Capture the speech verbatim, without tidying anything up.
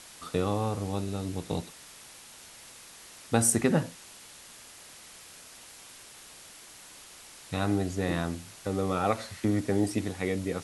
الخيار ولا البطاطا؟ بس كده؟ يا عم ازاي يا عم، انا ما اعرفش في فيتامين سي في الحاجات دي اصلا.